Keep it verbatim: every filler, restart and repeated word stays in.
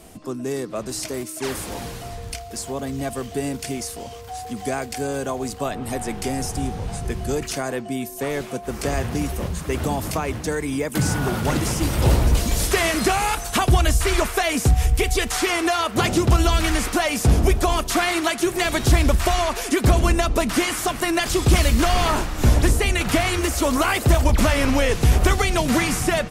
People live, others stay fearful. This world ain't never been peaceful. You got good, always butting heads against evil. The good try to be fair, but the bad lethal. They gon' fight dirty, every single one deceitful. Stand up, I wanna see your face. Get your chin up like you belong in this place. We gon' train like you've never trained before. You're going up against something that you can't ignore. This ain't a game, this your life that we're playing with. There ain't no reset.